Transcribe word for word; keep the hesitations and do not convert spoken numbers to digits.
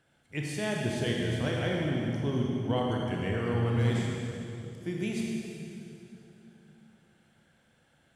It's sad to say this. I, I would include Robert De Niro in this. These